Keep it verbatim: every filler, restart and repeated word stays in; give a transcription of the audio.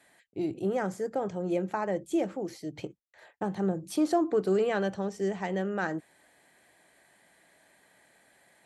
与营养师共同研发的介护食品，让他们轻松补足营养的同时，还能满